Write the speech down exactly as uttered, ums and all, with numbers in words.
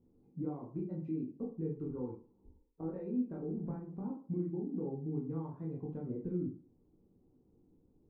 do vê en giê up lên tuần rồi. Ở đây ta uống vang Pháp mười bốn độ mùa nho hai không không bốn.